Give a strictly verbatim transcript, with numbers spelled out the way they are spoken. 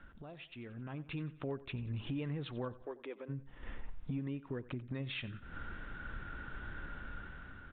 Last year, in nineteen fourteen, he and his work were given unique recognition.